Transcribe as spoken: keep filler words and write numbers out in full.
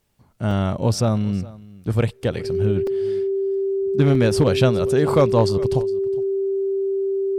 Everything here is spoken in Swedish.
Uh, och sen, det får räcka liksom. Hur, det är mer så jag känner att det är skönt att ha sig på topp.